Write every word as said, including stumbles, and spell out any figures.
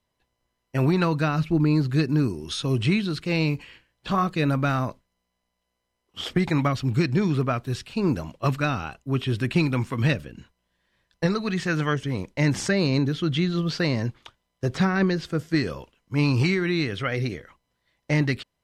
And we know gospel means good news. So Jesus came talking about, speaking about some good news about this kingdom of God, which is the kingdom from heaven. And look what he says in verse three. And saying, this is what Jesus was saying, the time is fulfilled. Meaning here it is right here. And the